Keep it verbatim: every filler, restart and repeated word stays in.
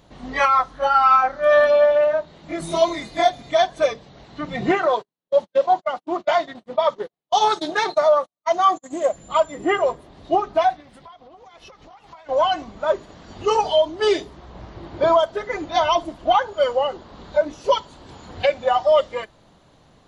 Nyakare. His soul is dedicated to the heroes of democracy who died in Zimbabwe. All the names I was announcing here are the heroes who died in Zimbabwe, who were shot one by one, like you or me. They were taken their houses one by one and shot, and they are all dead.